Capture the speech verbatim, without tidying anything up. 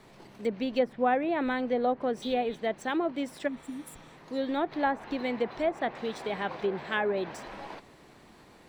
The biggest worry among the locals here is that some of these structures will not last given the pace at which they have been harried.